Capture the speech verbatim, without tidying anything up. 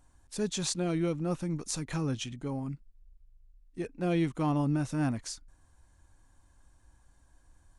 Said just now you have nothing but psychology to go on. Yet now you've gone on mechanics.